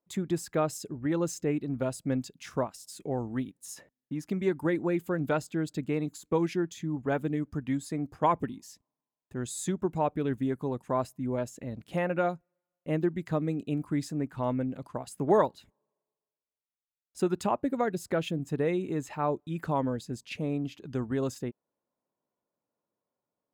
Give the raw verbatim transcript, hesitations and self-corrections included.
to discuss real estate investment trusts, or REITs. These can be a great way for investors to gain exposure to revenue-producing properties. They're a super popular vehicle across the U S and Canada, and they're becoming increasingly common across the world. So the topic of our discussion today is how e-commerce has changed the real estate.